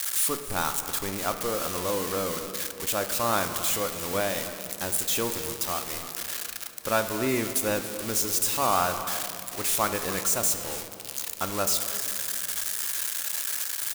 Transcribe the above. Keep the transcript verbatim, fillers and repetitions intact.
footpath between the upper and the lower road, which I climbed to shorten the way, as the children had taught me. But I believed that Missus Todd would find it inaccessible, unless